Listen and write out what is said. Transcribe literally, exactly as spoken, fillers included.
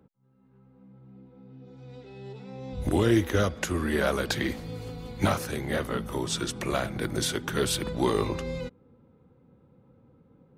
Wake up to reality. Nothing ever goes as planned in this accursed world.